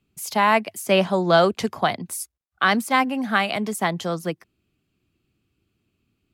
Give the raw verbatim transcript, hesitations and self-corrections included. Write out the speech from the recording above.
Hashtag say hello to Quince. I'm snagging high-end essentials like